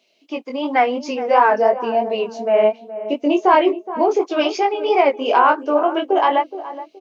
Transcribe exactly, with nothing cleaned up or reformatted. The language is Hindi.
कितनी नई चीज़ें आ जाती हैं बीच में, कितनी सारी वो सिचुएशन ही नहीं रहती, आप दोनों बिल्कुल अलग